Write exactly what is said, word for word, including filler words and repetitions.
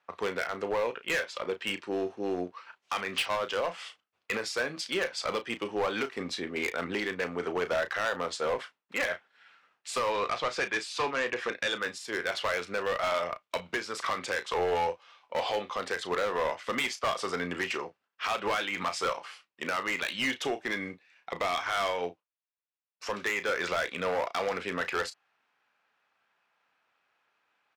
I put in the underworld? Yes. Are there people who I'm in charge of, in a sense? Yes. Are there people who are looking to me and I'm leading them with the way that I carry myself? Yeah. So that's why I said there's so many different elements to it. That's why it's never a, a business context or a home context or whatever. For me, it starts as an individual. How do I lead myself? You know what I mean? Like you talking in, about how from day dot is like, you know what, I want to feed my curiosity.